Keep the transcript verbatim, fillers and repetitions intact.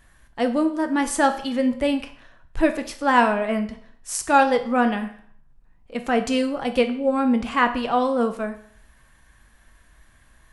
I won't let myself even think perfect flower and scarlet runner. If I do, I get warm and happy all over.